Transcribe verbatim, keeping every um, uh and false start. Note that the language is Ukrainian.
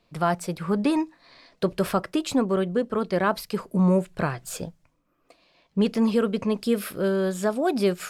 двадцять годин, тобто фактично боротьби проти рабських умов праці. Мітинги робітників заводів